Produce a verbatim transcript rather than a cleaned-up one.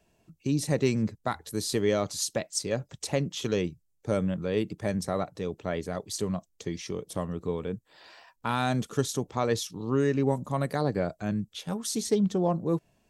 He's heading back to the Serie A to Spezia, potentially permanently. Depends how that deal plays out. We're still not too sure at the time of recording. And Crystal Palace really want Conor Gallagher, and Chelsea seem to want Will